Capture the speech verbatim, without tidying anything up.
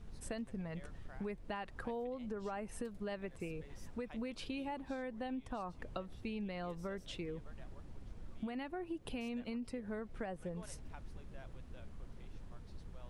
sentiment, with that cold, derisive levity with which he had heard them talk of female virtue. Whenever he came into her presence,